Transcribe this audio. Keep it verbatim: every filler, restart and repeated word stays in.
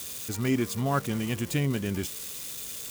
has made its mark in the entertainment industry.